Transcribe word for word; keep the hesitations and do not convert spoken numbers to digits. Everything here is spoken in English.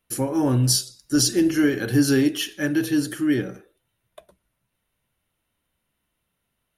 For Owens, this injury at his age ended his career.